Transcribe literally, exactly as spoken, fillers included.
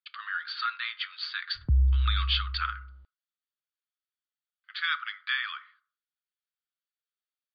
Premiering Sunday, June sixth, only on Showtime. It's happening daily.